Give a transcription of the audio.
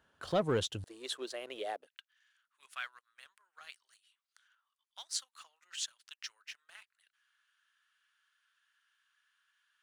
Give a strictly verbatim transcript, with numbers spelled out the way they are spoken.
Cleverest of these was Annie Abbott, who, if I remember rightly, also called herself the Georgia Magnet.